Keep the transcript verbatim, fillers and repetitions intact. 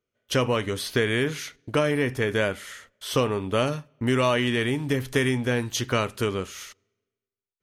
Çaba gösterir, gayret eder. Sonunda mürayilerin defterinden çıkartılır.